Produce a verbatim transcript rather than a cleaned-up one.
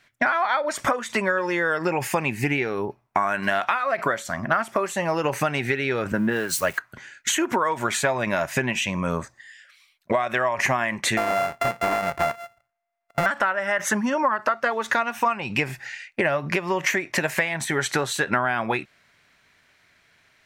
Now, I was posting earlier a little funny video on, uh, I like wrestling, and I was posting a little funny video of The Miz, like, super overselling a finishing move while they're all trying to, uh, and I thought it had some humor. I thought that was kind of funny. Give, you know, give a little treat to the fans who are still sitting around waiting.